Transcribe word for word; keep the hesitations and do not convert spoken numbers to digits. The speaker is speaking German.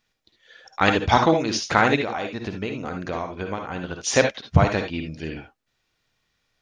Eine Packung ist keine geeignete Mengenangabe, wenn man ein Rezept weitergeben will.